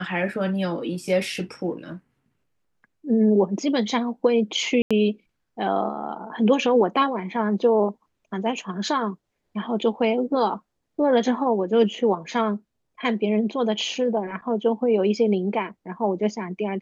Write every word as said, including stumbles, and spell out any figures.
还是说你有一些食谱呢？嗯，我基本上会去，呃，很多时候我大晚上就躺在床上，然后就会饿，饿了之后我就去网上看别人做的吃的，然后就会有一些灵感，然后我就想第二